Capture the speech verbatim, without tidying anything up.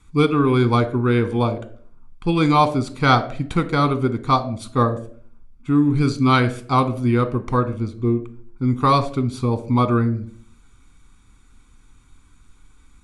literally like a ray of light. Pulling off his cap, he took out of it a cotton scarf, drew his knife out of the upper part of his boot, and crossed himself, muttering,